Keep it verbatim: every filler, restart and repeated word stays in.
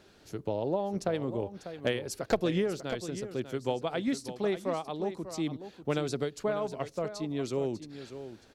football a long time ago. Uh, it's a couple of years now since I played football, but I used to play for a, a local team when I was about twelve or thirteen years old.